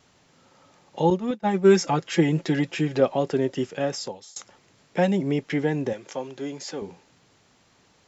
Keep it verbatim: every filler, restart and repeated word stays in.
Although divers are trained to retrieve the alternative air source, panic may prevent them from doing so.